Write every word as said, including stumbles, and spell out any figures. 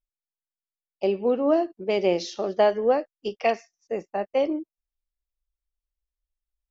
Helburua bere soldaduak ikas zezaten